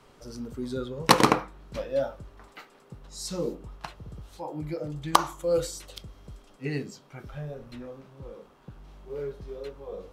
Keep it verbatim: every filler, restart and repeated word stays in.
This is in the freezer as well. But yeah. So, what we're gonna do first is prepare the olive oil. Where's the olive oil?